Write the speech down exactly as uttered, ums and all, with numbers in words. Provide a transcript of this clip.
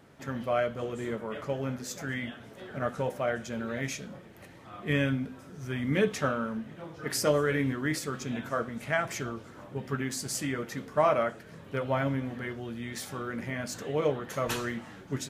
term viability of our coal industry and our coal-fired generation. In the midterm, accelerating the research into carbon capture will produce the C O two product that Wyoming will be able to use for enhanced oil recovery, which